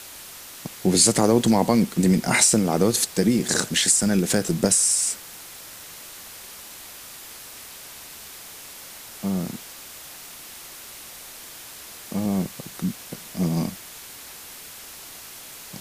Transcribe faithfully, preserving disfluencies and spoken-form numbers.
وبالذات عداوته مع بنك دي من احسن العداوات في التاريخ، مش السنة اللي فاتت بس. اه اه اه